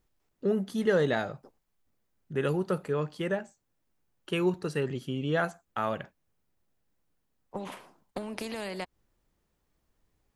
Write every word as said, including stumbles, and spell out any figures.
Un kilo de helado, de los gustos que vos quieras, ¿qué gustos elegirías ahora? Uf, un kilo de helado.